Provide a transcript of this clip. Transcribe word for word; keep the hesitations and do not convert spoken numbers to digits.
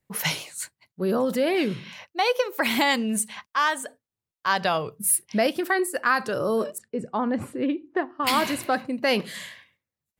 face. We all do. Making friends as adults. Making friends as adults is honestly the hardest fucking thing.